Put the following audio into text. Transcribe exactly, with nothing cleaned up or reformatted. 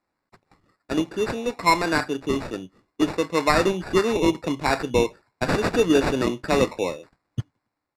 An increasingly common application is for providing hearing aid compatible assistive listening color cores.